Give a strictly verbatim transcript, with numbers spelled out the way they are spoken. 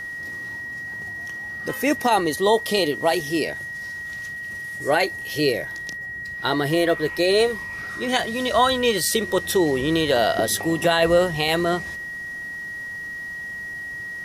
The field pump is located right here. Right here. I'm ahead of the game. You have you need all you need is a simple tool. You need a, a screwdriver, hammer.